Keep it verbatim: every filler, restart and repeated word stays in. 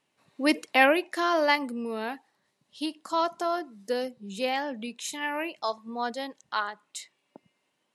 With Erica Langmuir, he co-authored the Yale Dictionary of Modern Art.